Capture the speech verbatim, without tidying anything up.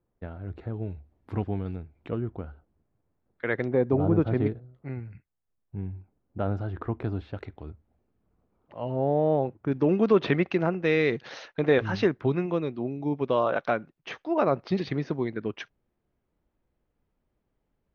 야, 이렇게 하고 물어보면은 껴줄 거야. 그래, 근데 농구도 사실, 재밌, 음. 음, 나는 사실 그렇게 해서 시작했거든. 어, 그 농구도 재밌긴 한데, 근데 음, 사실 보는 거는 농구보다 약간 축구가 난 진짜 재밌어 보이는데, 너 축구